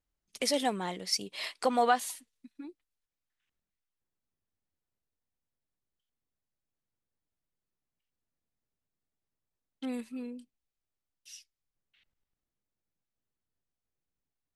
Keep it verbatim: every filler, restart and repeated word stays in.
Eso es lo malo, sí. Como vas... Ujú. Ujú.